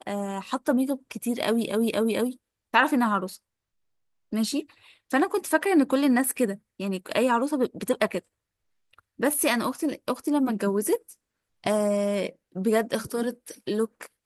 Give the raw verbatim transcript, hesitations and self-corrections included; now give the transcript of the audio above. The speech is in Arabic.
آه حاطه ميك اب كتير قوي قوي قوي قوي. تعرف انها عروسه، ماشي. فانا كنت فاكره ان كل الناس كده، يعني اي عروسه ب- بتبقى كده. بس انا اختي اختي لما اتجوزت، آه بجد اختارت لوك